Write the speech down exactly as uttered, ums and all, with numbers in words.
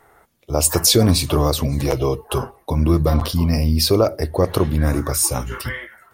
La stazione si trova su un viadotto, con due banchine isola e quattro binari passanti.